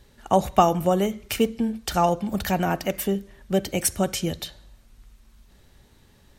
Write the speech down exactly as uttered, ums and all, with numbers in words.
Auch Baumwolle, Quitten, Trauben und Granatäpfel wird exportiert.